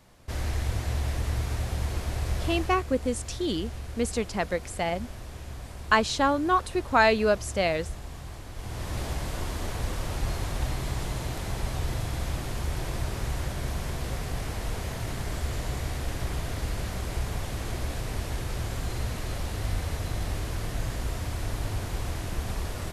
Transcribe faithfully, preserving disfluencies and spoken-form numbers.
Came back with his tea, Mister Tebrick said. I shall not require you upstairs.